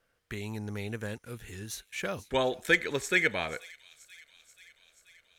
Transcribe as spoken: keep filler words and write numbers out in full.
being in the main event of his show. Well, think. Let's think about it.